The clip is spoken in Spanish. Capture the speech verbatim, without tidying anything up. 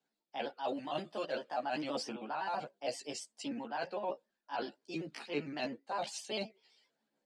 El aumento del tamaño celular es estimulado al incrementarse